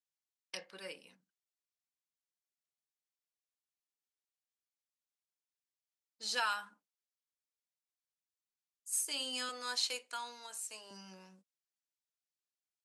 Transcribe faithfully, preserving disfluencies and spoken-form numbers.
É por aí. Já. Sim, eu não achei tão assim.